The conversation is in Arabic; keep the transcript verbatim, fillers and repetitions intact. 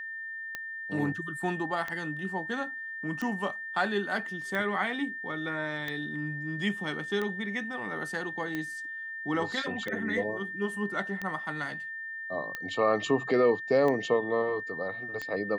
مم. ونشوف الفندق بقى حاجة نضيفة وكده، ونشوف بقى هل الأكل سعره عالي ولا نضيفه هيبقى سعره كبير جدا ولا هيبقى سعره كويس. ولو كده بص ان ممكن شاء احنا ايه الله. نظبط الأكل احنا محلنا عادي. اه ان شاء الله نشوف كده وبتاع، وان شاء الله تبقى رحلة سعيدة